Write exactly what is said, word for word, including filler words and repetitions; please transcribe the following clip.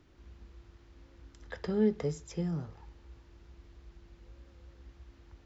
кто это сделал